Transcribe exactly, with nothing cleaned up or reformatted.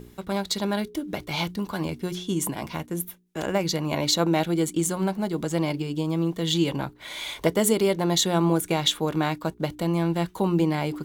alapanyagcsere, mert hogy többet tehetünk anélkül, hogy híznánk. Hát ez a legzseniálisabb, mert hogy az izomnak nagyobb az energiaigénye, mint a zsírnak. Tehát ezért érdemes olyan mozgásformákat betenni, amivel kombináljuk a